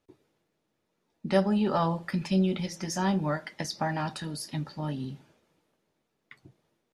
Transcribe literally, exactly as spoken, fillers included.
W O continued his design work as Barnato's employee.